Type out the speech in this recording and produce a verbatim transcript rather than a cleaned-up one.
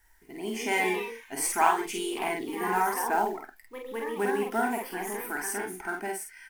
divination, astrology, and even our spell work. When we burn a candle for a certain purpose,